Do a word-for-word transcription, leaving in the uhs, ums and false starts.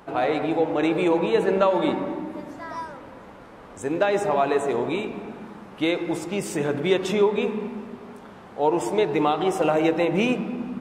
खाएगी वो मरी भी होगी या जिंदा होगी? जिंदा इस हवाले से होगी कि उसकी सेहत भी अच्छी होगी और उसमें दिमागी सलाहियतें भी